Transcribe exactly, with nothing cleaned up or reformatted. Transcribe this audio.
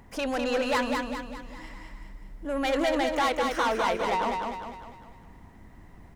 พิมพ์วันนี้หรือยังรู้ไหมเรื่องในใจเป็นข่าวใหญ่ไปแล้ว